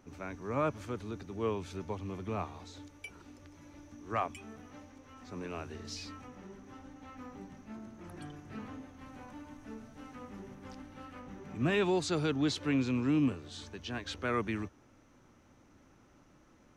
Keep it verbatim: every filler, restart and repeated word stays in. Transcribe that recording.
In fact, I prefer to look at the world through the bottom of a glass. Rum. Something like this. You may have also heard whisperings and rumors that Jack Sparrow be